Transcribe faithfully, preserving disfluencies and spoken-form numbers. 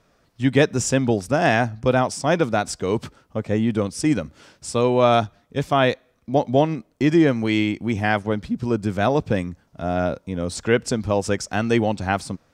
you get the symbols there, but outside of that scope, okay, you don't see them. So uh, if I, one idiom we, we have when people are developing uh, you know, scripts in Perl six and they want to have some